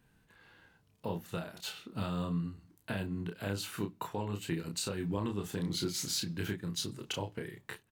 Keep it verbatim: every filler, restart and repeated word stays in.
of that. Um, and as for quality, I'd say one of the things is the significance of the topic.